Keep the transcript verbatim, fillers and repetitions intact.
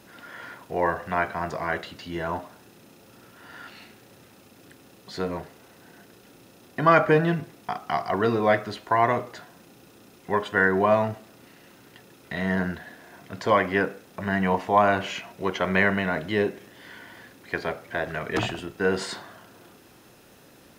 or Nikon's I T T L. So, in my opinion, I, I really like this product. Works very well. And until I get a manual flash, which I may or may not get, because I've had no issues with this,